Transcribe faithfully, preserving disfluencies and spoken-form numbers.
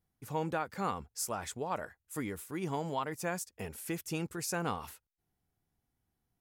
home.com slash water for your free home water test and fifteen percent off.